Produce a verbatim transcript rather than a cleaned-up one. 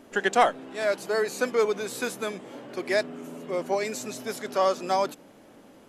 guitar. Yeah, it's very simple with this system to get, uh, for instance, this guitars now.